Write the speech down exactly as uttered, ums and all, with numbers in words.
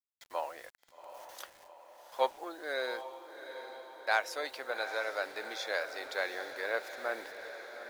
ماهیه. خب اون درسایی که به نظر بنده میشه از این جریان گرفت، من